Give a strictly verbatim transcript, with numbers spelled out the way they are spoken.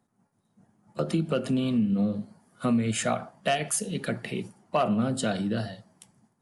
ਪਤੀ ਪਤਨੀ ਨੂੰ ਹਮੇਸ਼ਾ ਟੈਕਸ ਇਕੱਠੇ ਭਰਨਾ ਚਾਹੀਦਾ ਹੈ